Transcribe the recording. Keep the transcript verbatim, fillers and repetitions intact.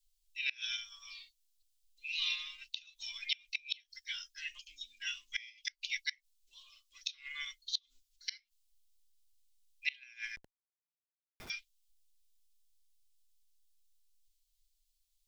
nên là cũng uh, chưa có nhiều kinh nghiệm với cả các góc nhìn uh, về các khía cạnh của ở trong uh, cuộc sống khác, nên là